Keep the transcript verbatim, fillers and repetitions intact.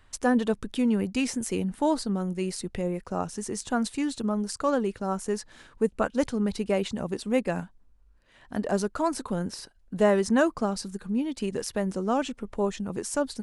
Standard of pecuniary decency in force among these superior classes is transfused among the scholarly classes with but little mitigation of its rigour, and as a consequence there is no class of the community that spends a larger proportion of its substance